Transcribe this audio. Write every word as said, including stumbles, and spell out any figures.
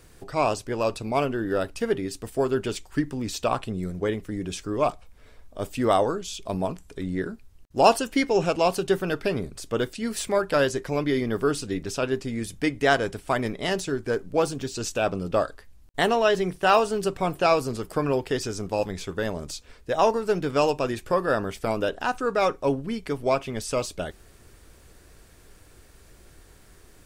cause be allowed to monitor your activities before they're just creepily stalking you and waiting for you to screw up? A few hours? A month? A year? Lots of people had lots of different opinions, but a few smart guys at Columbia University decided to use big data to find an answer that wasn't just a stab in the dark. Analyzing thousands upon thousands of criminal cases involving surveillance, the algorithm developed by these programmers found that after about a week of watching a suspect,